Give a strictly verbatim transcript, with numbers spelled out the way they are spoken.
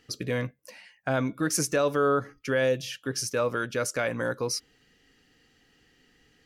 supposed to be doing. Um, Grixis Delver, Dredge, Grixis Delver, Jeskai, and Miracles.